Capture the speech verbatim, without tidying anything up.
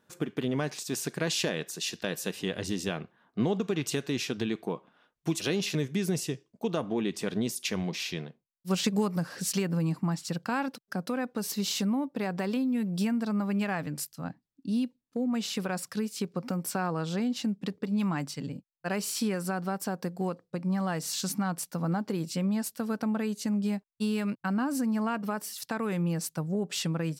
в предпринимательстве сокращается, считает София Азизян, но до паритета еще далеко. Путь женщины в бизнесе куда более тернист, чем мужчины. В ежегодных исследованиях MasterCard, которое посвящено преодолению гендерного неравенства и помощи в раскрытии потенциала женщин-предпринимателей. Россия за двадцатый год поднялась с шестнадцатого на третье место в этом рейтинге, и она заняла двадцать второе место в общем рейтинге